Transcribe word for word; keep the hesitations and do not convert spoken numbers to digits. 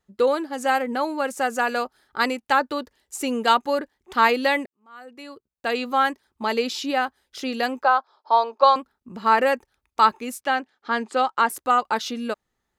दोन हजार णव वर्सा जालो आनी तातूंत Singapore, Thailand, Maldives, Taiwan, Malaysia, Sri Lanka, हाँगकाँग, Bharat, Pakistan हांचो आस्पाव आशिल्लो.